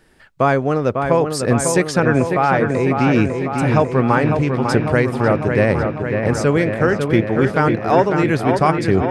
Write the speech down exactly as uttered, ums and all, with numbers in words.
by one of the popes in six hundred five A D to help remind people to pray throughout the day. And so we encourage people. We found all the leaders we talked to